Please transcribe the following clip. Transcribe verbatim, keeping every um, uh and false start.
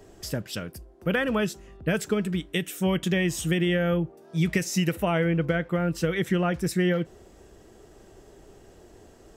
next episode. But anyways, that's going to be it for today's video. You can see the fire in the background, so if you like this video,